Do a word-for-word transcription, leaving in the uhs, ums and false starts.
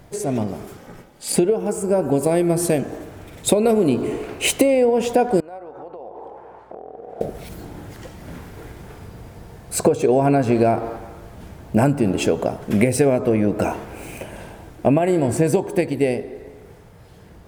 様がするはずがございません。そんなふうに否定をしたくなるほど、少しお話が何て言うんでしょうか、下世話というか、あまりにも世俗的で